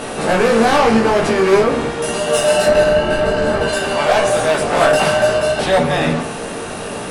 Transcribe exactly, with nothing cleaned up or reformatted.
And then now you know what you do. Well, that's the best part. Champagne.